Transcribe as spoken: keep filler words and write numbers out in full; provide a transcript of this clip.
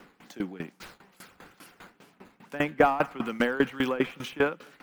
two weeks. Thank God for the marriage relationship